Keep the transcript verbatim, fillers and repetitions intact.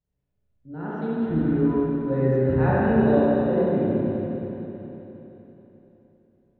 Nothing to do with heavy work daily.